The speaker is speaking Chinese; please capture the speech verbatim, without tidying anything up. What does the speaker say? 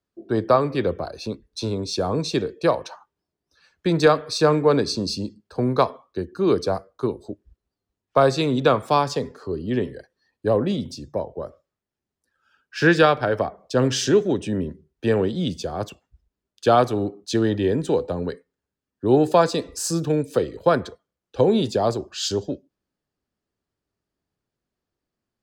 对当地的百姓进行详细的调查，并将相关的信息通告给各家各户。百姓一旦发现可疑人员，要立即报官。十家排法将十户居民编为一甲组，甲组即为连坐单位，如发现私通匪患者，同一甲组十户